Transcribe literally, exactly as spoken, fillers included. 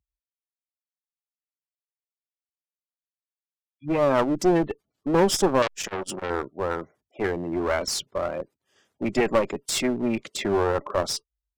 Yeah, we did. Most of our shows were were here in the U S, but we did like a two week tour across